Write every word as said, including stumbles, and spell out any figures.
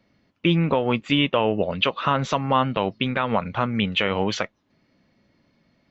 邊個會知道黃竹坑深灣道邊間雲吞麵最好食